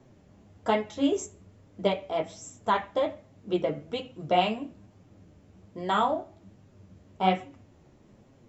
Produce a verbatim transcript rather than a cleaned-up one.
Countries that have started with a big bang now have